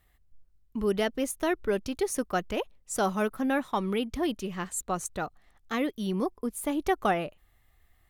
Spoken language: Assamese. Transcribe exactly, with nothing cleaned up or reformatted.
বুদাপেষ্টৰ প্ৰতিটো চুকতে চহৰখনৰ সমৃদ্ধ ইতিহাস স্পষ্ট আৰু ই মোক উৎসাহিত কৰে।